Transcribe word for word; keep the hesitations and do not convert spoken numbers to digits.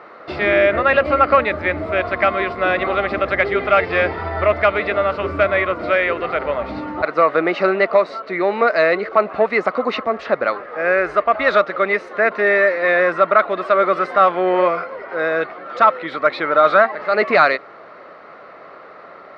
No najlepsze na koniec, więc czekamy już na, nie możemy się doczekać jutra, gdzie Brodka wyjdzie na naszą scenę i rozgrzeje ją do czerwoności. Bardzo wymyślny kostium. E, niech pan powie, za kogo się pan przebrał? E, za papieża, tylko niestety e, zabrakło do całego zestawu e, czapki, że tak się wyrażę. Tak zwanej tiary.